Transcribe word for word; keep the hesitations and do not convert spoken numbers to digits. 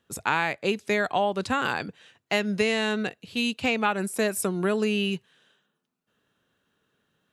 I ate there all the time. And then he came out and said some really